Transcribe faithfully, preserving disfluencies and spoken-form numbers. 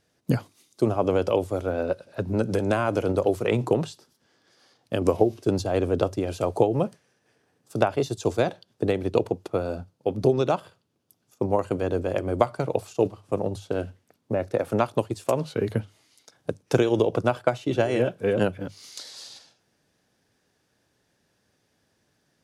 Ja. Toen hadden we het over uh, het, de naderende overeenkomst. En we hoopten, zeiden we, dat die er zou komen. Vandaag is het zover. We nemen dit op op, uh, op donderdag. Vanmorgen werden we ermee wakker. Of sommigen van ons uh, merkten er vannacht nog iets van. Zeker. Het trilde op het nachtkastje, zei je. Ja, ja, ja. ja.